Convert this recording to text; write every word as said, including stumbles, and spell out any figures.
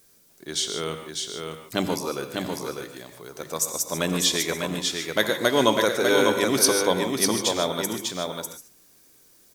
És, és nem hozzá egy, nem hozzá egy ilyen folyat. Tehát azt, azt a mennyisége, mennyisége. Meg, megmondom, meg, tehát meg, én úgy szoktam, én úgy csinálom ezt, úgy csinálom ezt.